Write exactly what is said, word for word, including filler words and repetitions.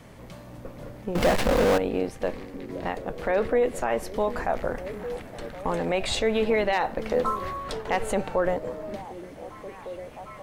You definitely want to use the that appropriate size spool cover. I want to make sure you hear that because that's important.